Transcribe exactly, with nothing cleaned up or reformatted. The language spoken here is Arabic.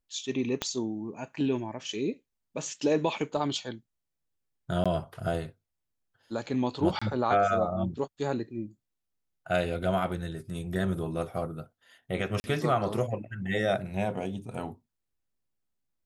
تشتري لبس واكل وما اعرفش ايه، بس تلاقي البحر بتاعها مش حلو. اه ايوه. لكن مطروح مطروح العكس بقى، آه، مطروح فيها الاتنين. ايوه جامعه بين الاتنين، جامد والله الحوار ده. هي كانت مشكلتي مع بالظبط اه. مطروح والله ان هي ان هي بعيده قوي.